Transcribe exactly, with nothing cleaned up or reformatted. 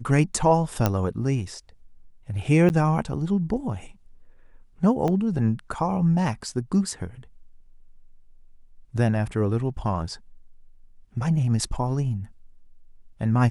great tall fellow at least, and here thou art a little boy, no older than Karl Max the gooseherd." Then, after a little pause, "My name is Pauline, and my